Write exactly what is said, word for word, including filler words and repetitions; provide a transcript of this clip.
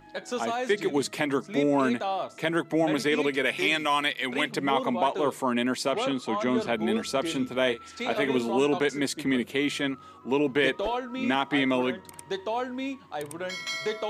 I think it was Kendrick Bourne. Kendrick Bourne was able to get a hand on it. It went to Malcolm Butler for an interception, so Jones had an interception today. I think it was a little bit miscommunication, a little bit not being able to... They told me I wouldn't... They told